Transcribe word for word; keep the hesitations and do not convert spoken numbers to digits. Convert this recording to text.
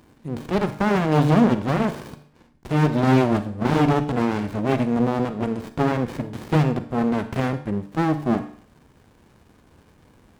Instead of following his own advice, Ted lay with wide-open eyes, awaiting the moment when the storm should descend upon their camp in full force.